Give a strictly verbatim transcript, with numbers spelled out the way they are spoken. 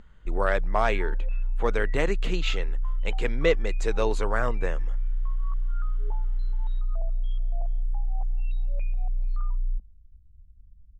They were admired for their dedication and commitment to those around them.